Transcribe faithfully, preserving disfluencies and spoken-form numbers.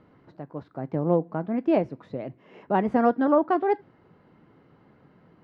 Koska et ole loukkaantuneet Jeesukseen, vaan ne sanoo, että ne on loukkaantuneet